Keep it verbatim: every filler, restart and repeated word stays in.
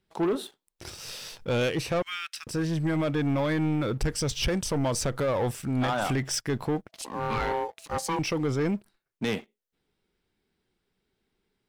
Cooles? Äh, ich habe tatsächlich mir mal den neuen Texas Chainsaw Massacre auf Netflix ah, ja. geguckt. Hast du ihn schon gesehen? Nee.